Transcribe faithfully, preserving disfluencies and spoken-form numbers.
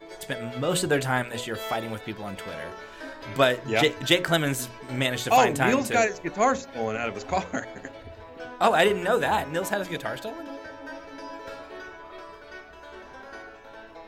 spent most of their time this year fighting with people on Twitter. But yeah. J- Jake Clemens managed to oh, find time Neil's to... Oh, Neil's got his guitar stolen out of his car. Oh, I didn't know that. Nils had his guitar stolen?